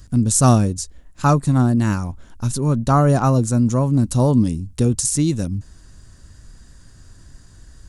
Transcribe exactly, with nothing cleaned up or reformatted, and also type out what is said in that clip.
And besides, how can I now, after what Darya Alexandrovna told me, go to see them?